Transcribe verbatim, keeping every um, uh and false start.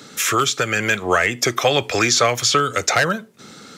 First Amendment right to call a police officer a tyrant?